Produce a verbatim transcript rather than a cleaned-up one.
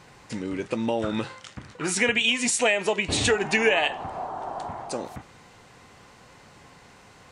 mood at the moment. If this is gonna be easy slams, I'll be sure to do that. Don't.